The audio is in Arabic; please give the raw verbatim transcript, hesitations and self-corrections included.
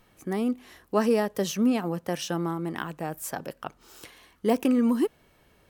اثنين وهي تجميع وترجمة من أعداد سابقة. لكن المهم